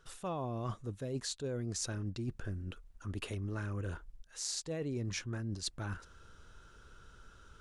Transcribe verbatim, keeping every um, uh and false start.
Far, the vague stirring sound deepened and became louder, a steady and tremendous bass.